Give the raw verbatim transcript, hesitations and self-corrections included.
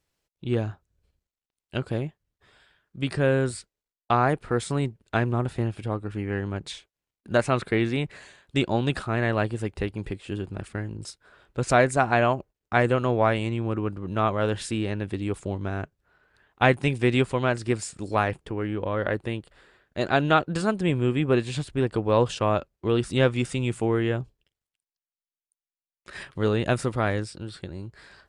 Yeah. Okay. Because I personally, I'm not a fan of photography very much. That sounds crazy. The only kind I like is like taking pictures with my friends. Besides that, I don't I don't know why anyone would not rather see it in a video format. I think video formats gives life to where you are. I think, and I'm not. It doesn't have to be a movie, but it just has to be like a well shot. Really, yeah. Have you seen Euphoria? Really? I'm surprised. I'm just kidding.